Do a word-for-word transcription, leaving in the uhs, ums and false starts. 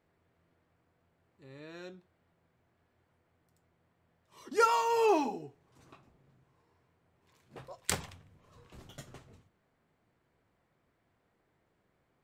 And... Yo!